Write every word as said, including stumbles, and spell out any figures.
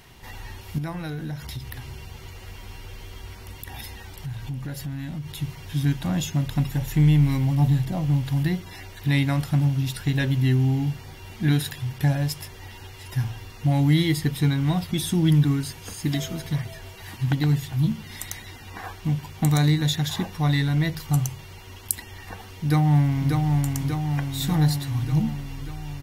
dans l'article. Donc là ça met un petit peu plus de temps et je suis en train de faire fumer mon, mon ordinateur, vous l'entendez, parce que là il est en train d'enregistrer la vidéo, le screencast, et cetera. Bon oui, exceptionnellement je suis sous Windows, c'est des choses qui arrivent. La vidéo est finie, donc on va aller la chercher pour aller la mettre dans, dans, dans sur la story.